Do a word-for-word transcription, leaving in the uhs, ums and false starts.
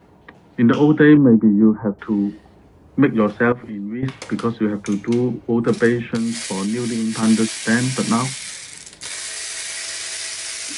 In the old day, maybe you have to make yourself in risk because you have to do observations for newly implanted stent, but now